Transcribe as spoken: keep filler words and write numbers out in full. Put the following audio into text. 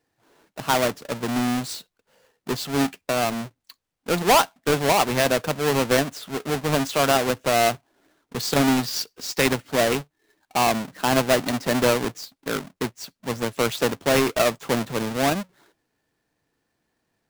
the highlights of the news this week. Um, there's a lot. There's a lot. We had a couple of events. We'll go ahead and start out with uh, with Sony's State of Play. Um, kind of like Nintendo, it's it's was their first State of Play of twenty twenty-one.